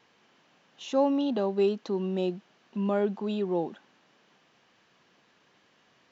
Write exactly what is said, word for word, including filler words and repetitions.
show me the way to May Mergui Road